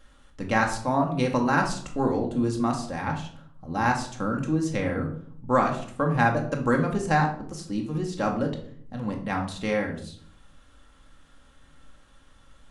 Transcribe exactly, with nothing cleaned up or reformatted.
The Gascon gave a last twirl to his mustache, a last turn to his hair, brushed from habit the brim of his hat with the sleeve of his doublet, and went downstairs.